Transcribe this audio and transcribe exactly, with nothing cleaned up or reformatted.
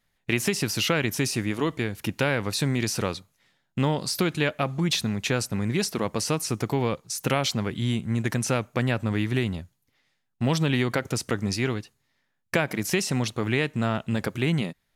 Рецессия в США, рецессия в Европе, в Китае, во всем мире сразу. Но стоит ли обычному частному инвестору опасаться такого страшного и не до конца понятного явления? Можно ли ее как-то спрогнозировать? Как рецессия может повлиять на накопление